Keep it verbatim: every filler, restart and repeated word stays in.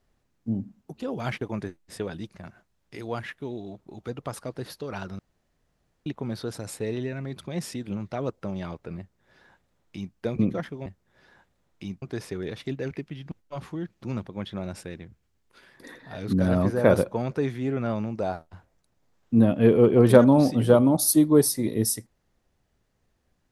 Hum. O que eu acho que aconteceu ali, cara, eu acho que o, o Pedro Pascal tá estourado, né? Ele começou essa série, ele era meio desconhecido, ele não tava tão em alta, né? Então, o que que eu Hum. acho que acon- aconteceu? Eu acho que ele deve ter pedido uma fortuna pra continuar na série. Aí os caras Não, fizeram as cara. contas e viram, não, não dá. Não, eu, eu eu Porque já não é não, já possível. não sigo esse, esse